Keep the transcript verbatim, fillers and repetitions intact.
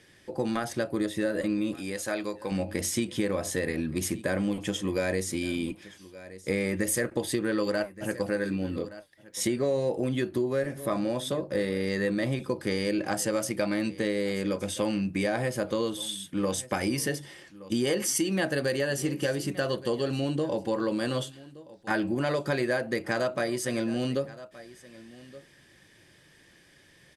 poco más la curiosidad en mí y es algo como que sí quiero hacer, el visitar muchos lugares y eh, de ser posible lograr recorrer el mundo. Sigo un youtuber famoso eh, de México que él hace básicamente lo que son viajes a todos los países y él sí me atrevería a decir que ha visitado todo el mundo o por lo menos alguna localidad de cada país en el mundo.